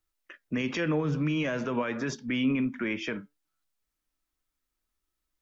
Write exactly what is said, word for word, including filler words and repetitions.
Nature knows me as the wisest being in creation.